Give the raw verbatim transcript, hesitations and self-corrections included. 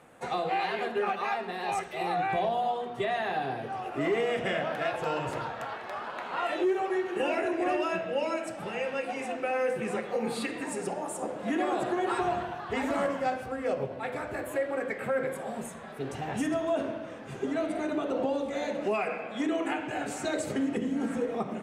a lavender eye mask and ball gag. Yeah, that's awesome. And you don't even Warren, you know what? Warren's playing like he's embarrassed. He's like, oh shit, this is awesome. You know what's great about? He's already got three of them. I got that same one at the crib. It's awesome. Fantastic. You know what? You know what's great about the ball gag? What? You don't have to have sex for you to use it on.